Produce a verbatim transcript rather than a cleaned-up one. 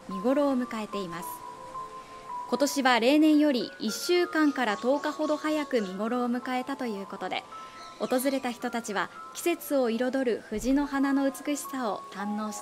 見頃を迎えています。今年は例年よりいっしゅうかんからとおかほど早く見頃を迎えたということで、訪れた人たちは季節を彩る藤の花の美しさを堪能して